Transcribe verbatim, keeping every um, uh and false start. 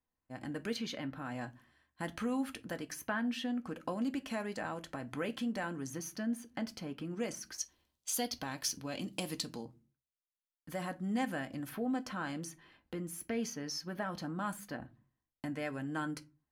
and the British Empire had proved that expansion could only be carried out by breaking down resistance and taking risks. Setbacks were inevitable. There had never in former times been spaces without a master, and there were none